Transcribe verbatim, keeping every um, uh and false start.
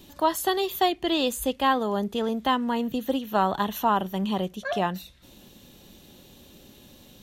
Gwasanaethau brys eu galw yn dilyn damwain ddifrifol ar ffordd yng Ngheredigion.